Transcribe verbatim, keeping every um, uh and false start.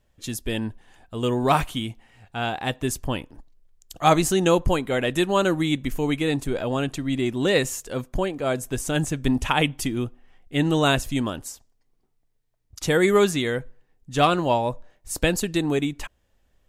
which has been a little rocky uh, at this point. Obviously, no point guard. I did want to read, before we get into it, I wanted to read a list of point guards the Suns have been tied to in the last few months. Terry Rozier, John Wall, Spencer Dinwiddie,